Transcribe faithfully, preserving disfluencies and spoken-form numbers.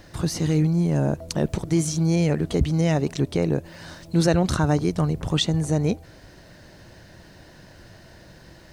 s'est réuni pour désigner le cabinet avec lequel nous allons travailler dans les prochaines années.